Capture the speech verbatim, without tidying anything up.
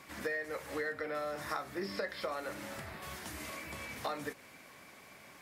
Then we're gonna have this section on the